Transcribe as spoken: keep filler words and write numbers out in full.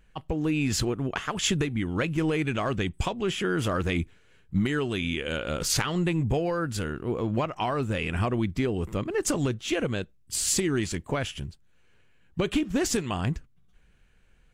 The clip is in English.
monopolies? How should they be regulated? Are they publishers? Are they merely uh, sounding boards? Or what are they, and how do we deal with them? And it's a legitimate series of questions. But keep this in mind.